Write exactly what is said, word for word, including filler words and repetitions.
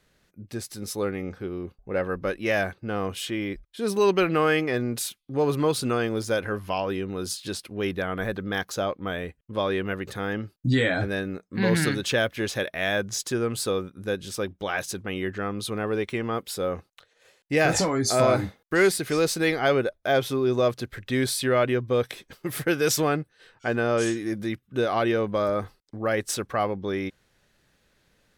distance learning who, whatever. But yeah, no, she, she was a little bit annoying. And what was most annoying was that her volume was just way down. I had to max out my volume every time. Yeah. And then most mm-hmm. of the chapters had ads to them. So that just like blasted my eardrums whenever they came up. So yeah. That's always fun. Uh, Bruce, if you're listening, I would absolutely love to produce your audiobook for this one. I know the, the audio uh, rights are probably